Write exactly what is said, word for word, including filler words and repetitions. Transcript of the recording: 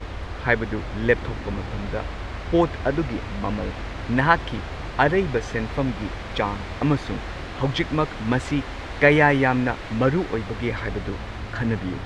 ꯍꯥꯏꯕꯗꯨ ꯂꯦꯞꯊꯣꯛꯄ ꯃꯇꯝꯗ ꯄꯣꯠ ꯑꯗꯨꯒꯤ ꯃꯃꯜ, ꯅꯍꯥꯛꯀꯤ ꯑꯔꯩꯕ ꯁꯦꯟꯐꯝꯒꯤ ꯆꯥꯡ ꯑꯃꯁꯨꯡ ꯍꯧꯖꯤꯛꯃꯛ ꯃꯁꯤ ꯀꯌꯥ ꯌꯥꯝꯅ ꯃꯔꯨ ꯑꯣꯏꯕꯒꯦ ꯍꯥꯏꯕꯗꯨ ꯈꯟꯅꯕꯤꯌꯨ꯫